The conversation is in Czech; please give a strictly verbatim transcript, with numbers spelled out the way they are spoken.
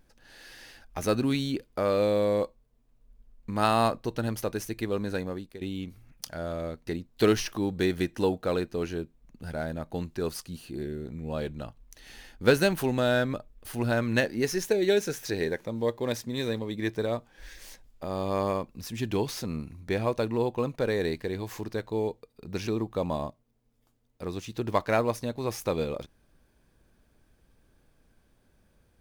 A za druhý, uh, má Tottenham statistiky velmi zajímavý, který, uh, který trošku by vytloukali to, že hraje na kontiovských uh, nula jedna. West Ham Fulham, Fulham ne, jestli jste viděli sestřihy, tak tam bylo jako nesmírně zajímavý, kdy teda, uh, myslím, že Dawson běhal tak dlouho kolem Pereiry, který ho furt jako držel rukama, rozhodčí to dvakrát vlastně jako zastavil.